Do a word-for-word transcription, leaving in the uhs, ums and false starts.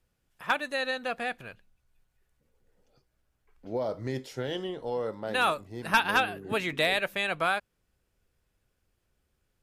How did that end up happening? What, me training or my... No, him how, how, was your dad a fan of boxing?